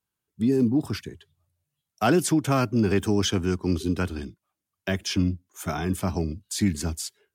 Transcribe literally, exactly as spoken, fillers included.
wie er im Buche steht. Alle Zutaten rhetorischer Wirkung sind da drin. Action, Vereinfachung, Zielsatz,